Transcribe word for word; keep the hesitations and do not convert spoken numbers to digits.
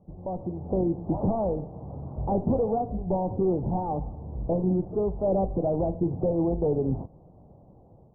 fucking face because I put a wrecking ball through his house and he was so fed up that I wrecked his bay window that he